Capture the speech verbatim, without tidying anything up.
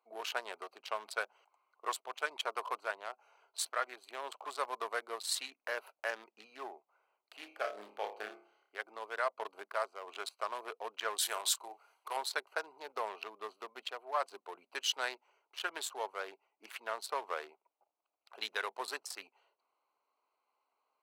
ogłoszenie dotyczące rozpoczęcia dochodzenia w sprawie Związku Zawodowego C F M E U. Kilka dni po tym, jak nowy raport wykazał, że stanowy oddział związku konsekwentnie dążył do zdobycia władzy politycznej, przemysłowej i finansowej. Lider opozycji